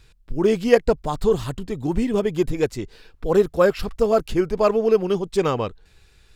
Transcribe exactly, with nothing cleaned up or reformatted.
পড়ে গিয়ে একটা পাথর হাঁটুতে গভীরভাবে গেঁথে গেছে। পরের কয়েক সপ্তাহ আর খেলতে পারবো বলে মনে হচ্ছে না আমার।